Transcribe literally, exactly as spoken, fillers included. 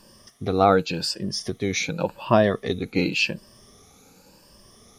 The largest institution of higher education.